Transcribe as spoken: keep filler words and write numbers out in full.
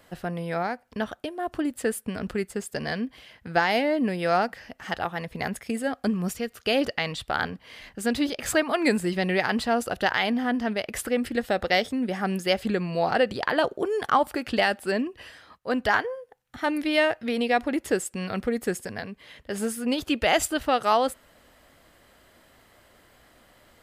von New York noch immer Polizisten und Polizistinnen, weil New York hat auch eine Finanzkrise und muss jetzt Geld einsparen. Das ist natürlich extrem ungünstig, wenn du dir anschaust, auf der einen Hand haben wir extrem viele Verbrechen, wir haben sehr viele Morde, die alle unaufgeklärt sind und dann haben wir weniger Polizisten und Polizistinnen. Das ist nicht die beste Voraussetzung.